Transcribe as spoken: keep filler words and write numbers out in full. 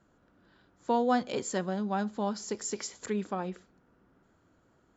four one eight seven one four six six three five